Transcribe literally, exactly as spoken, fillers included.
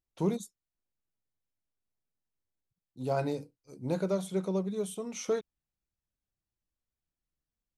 Turist yani ne kadar süre kalabiliyorsun? Şöyle